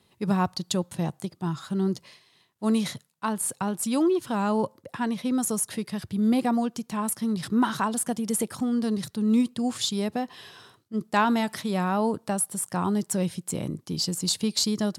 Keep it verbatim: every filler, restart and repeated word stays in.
überhaupt den Job fertig machen. Und als ich als, als junge Frau habe ich immer so das Gefühl, ich bin mega multitasking und ich mache alles gerade in der Sekunde und ich tue nichts aufschieben. Und da merke ich auch, dass das gar nicht so effizient ist. Es ist viel gescheiter,